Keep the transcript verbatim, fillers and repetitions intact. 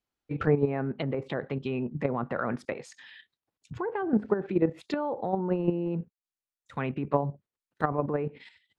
premium and they start thinking they want their own space. four thousand square feet is still only twenty people, probably.